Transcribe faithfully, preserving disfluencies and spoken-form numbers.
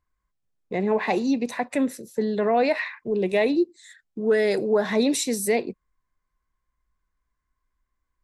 يعني هو حقيقي بيتحكم في في اللي رايح واللي جاي و- وهيمشي ازاي.